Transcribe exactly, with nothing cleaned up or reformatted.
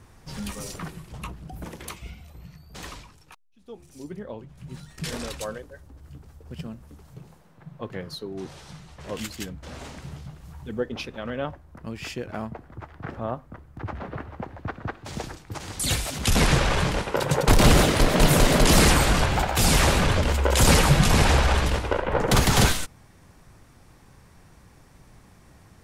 Just don't move in here, Ollie. He's in the barn right there. Which one? Okay, so oh, you see them. They're breaking shit down right now. Oh shit, Al. Huh?